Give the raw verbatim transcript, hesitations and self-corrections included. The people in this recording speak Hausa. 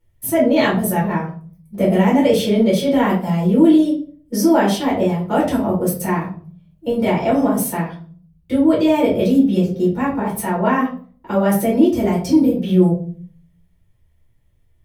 San ne a bazara daga ranar ishirin da shida ga Yuli zuwa sha ɗaya ga watan Agusta, inda 'yan wasa dubu ɗaya da ɗari biyar ke fafatawa a wasanni talatin da biyu.